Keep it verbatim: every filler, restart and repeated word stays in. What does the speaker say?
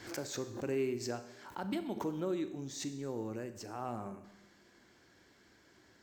sorpresa, abbiamo con noi un signore già